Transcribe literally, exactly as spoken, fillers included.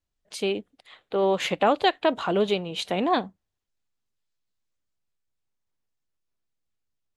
জি। তো সেটাও তো একটা ভালো জিনিস, তাই না?